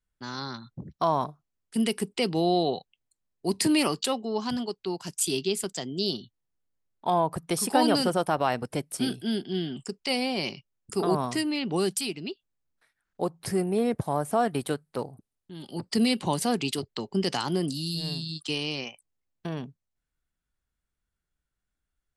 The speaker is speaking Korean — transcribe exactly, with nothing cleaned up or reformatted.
나. 어. 근데 그때 뭐, 오트밀 어쩌고 하는 것도 같이 얘기했었잖니? 어, 그때 시간이 그거는, 없어서 다 말 응, 못했지. 응, 응. 그때 그 어. 오트밀 뭐였지, 이름이? 오트밀 버섯 리조또. 응, 오트밀 버섯 리조또. 근데 나는 응, 이게 응.